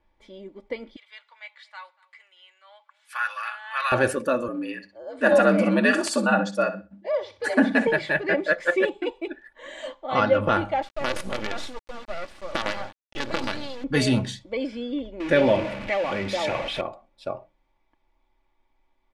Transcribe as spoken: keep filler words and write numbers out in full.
Tiago, tenho que ir ver como é que está o pequenino. Vai lá, vai lá ver se ele está a dormir. Deve estar a dormir e ressonar, está. Esperemos que sim, esperemos que sim. Olha, Olha vá. Fica às próximas no conversa. Tá, eu também. Beijinhos. Beijinhos. Até logo. Até logo. Beijo, tchau, tchau, tchau.